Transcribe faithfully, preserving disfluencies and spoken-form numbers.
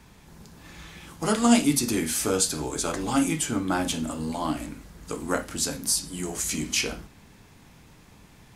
What I'd like you to do first of all is I'd like you to imagine a line that represents your future.